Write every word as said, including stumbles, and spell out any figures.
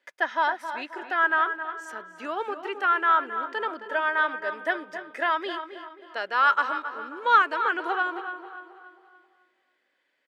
स्वीकृतानां सद्यो मुद्रितानां नूतनमुद्राणां गन्धं जघ्रामि तदा अहम् उन्मादम् अनुभवामि।